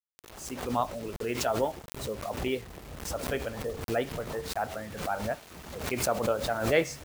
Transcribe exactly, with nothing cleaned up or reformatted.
சீக்கிரமாக உங்களுக்கு ரீச் ஆகும். ஸோ அப்படியே சப்ஸ்கிரைப் பண்ணிவிட்டு லைக் பண்ணிட்டு ஷேர் பண்ணிவிட்டு பாருங்கள். Keep support our channel guys.